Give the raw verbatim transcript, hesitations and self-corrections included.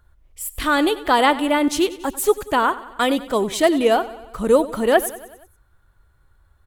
स्थानिक कारागिरांची अचूकता आणि कौशल्य खरोखरच